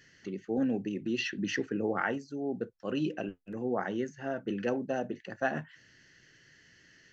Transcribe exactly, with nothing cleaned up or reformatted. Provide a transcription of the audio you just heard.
التليفون وبيشوف اللي هو عايزه بالطريقة اللي هو عايزها بالجودة بالكفاءة.